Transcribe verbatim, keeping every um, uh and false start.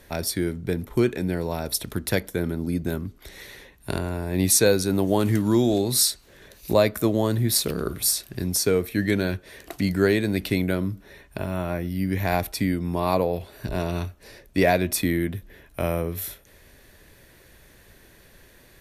lives who have been put in their lives to protect them and lead them. Uh, and he says, and the one who rules like the one who serves. And so if you're going to be great in the kingdom, uh, you have to model uh, the attitude of